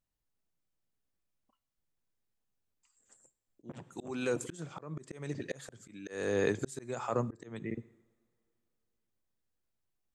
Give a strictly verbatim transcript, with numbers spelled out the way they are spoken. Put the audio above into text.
وب- والفلوس الحرام بتعمل ايه في الاخر؟ في ال- الفلوس اللي جايه حرام بتعمل ايه؟